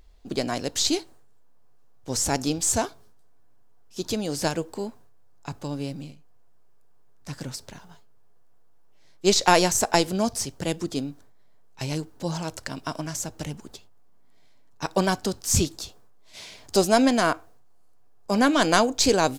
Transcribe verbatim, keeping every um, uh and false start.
bude najlepšie, posadím sa, chytím ju za ruku a poviem jej, tak rozprávaj. Vieš, a ja sa aj v noci prebudím a ja ju pohľadkám a ona sa prebudí. A ona to cíti. To znamená, ona ma naučila